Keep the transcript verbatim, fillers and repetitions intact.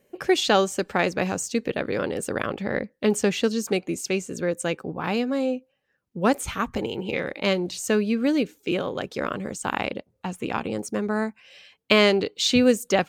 Chrishell's surprised by how stupid everyone is around her. And so she'll just make these faces where it's like, why am I, what's happening here? And so you really feel like you're on her side as the audience member. And she was definitely